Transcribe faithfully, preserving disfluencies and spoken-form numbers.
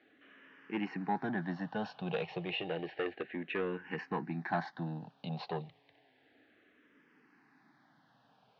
It is important that visitors to the exhibition understand the future has not been cast to in stone.